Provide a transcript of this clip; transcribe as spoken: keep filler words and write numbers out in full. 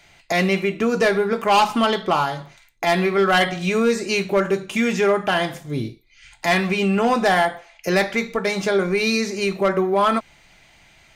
And if we do that, we will cross multiply and we will write U is equal to Q zero times V. And we know that electric potential V is equal to one